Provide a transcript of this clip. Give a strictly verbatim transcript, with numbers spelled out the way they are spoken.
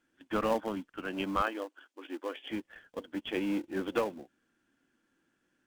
zbiorowo i które nie mają możliwości odbycia jej w domu.